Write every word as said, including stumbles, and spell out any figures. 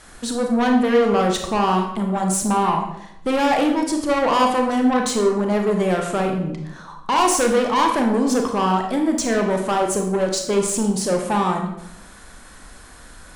with one very large claw and one small. They are able to throw off a limb or two whenever they are frightened. Also, they often lose a claw in the terrible fights of which they seem so fond.